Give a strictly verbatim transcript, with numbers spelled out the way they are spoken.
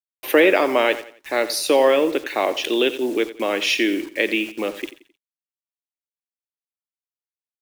Afraid I might have soiled the couch a little with my shoe, Eddie Murphy.